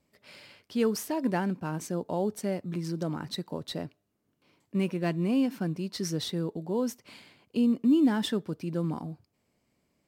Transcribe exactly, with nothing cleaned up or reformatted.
ki je vsak dan pasel ovce blizu domače koče. Nekega dne je fantič zašel v gozd in ni našel poti domov.